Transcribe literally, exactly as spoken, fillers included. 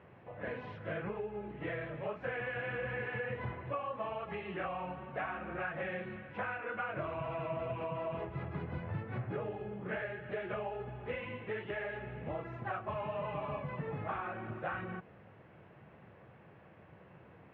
عشق روی حسین با ما بیا در ره کربلا، نور دل و دیده مصطفی فرزند